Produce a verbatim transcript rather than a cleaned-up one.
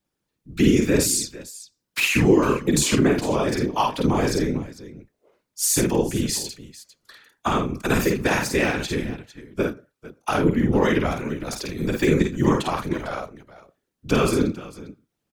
be this pure instrumentalizing, optimizing, simple beast. Um, and I think that's the attitude that, that I would be worried about in investing. And the thing that you are talking about doesn't, doesn't